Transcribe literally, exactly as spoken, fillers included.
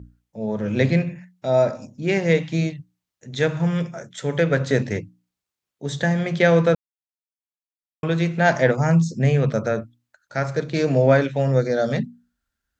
और लेकिन अ, ये है कि जब हम अ, छोटे बच्चे थे, उस टाइम में क्या होता टेक्नोलॉजी इतना एडवांस नहीं होता था, खास करके मोबाइल फ़ोन वगैरह में।